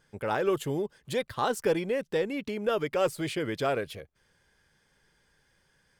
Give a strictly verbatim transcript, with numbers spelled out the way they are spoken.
સંકળાયેલો છું, જે ખાસ કરીને તેની ટીમના વિકાસ વિશે વિચારે છે.